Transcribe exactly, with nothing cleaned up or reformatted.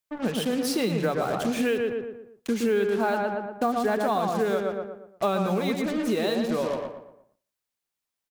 很生气，你知道吧？就是就是他当时还正好是呃农历春节，你知道。